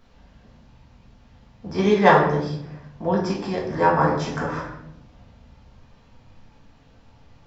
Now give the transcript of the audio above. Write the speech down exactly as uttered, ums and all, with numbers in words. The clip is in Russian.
деревянный мультики для мальчиков